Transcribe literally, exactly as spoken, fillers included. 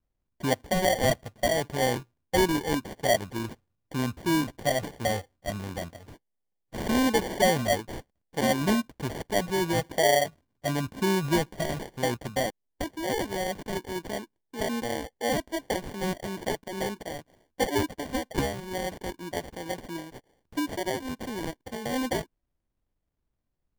to acquire our proprietary eighty-eight strategies to improve cash flow and new rentals. See the show notes for a link to schedule your call and improve your cash flow today. If you're a real estate agent, lender, or professional investor mentor that wants to help your real estate investor listeners, consider reaching out to Unibet.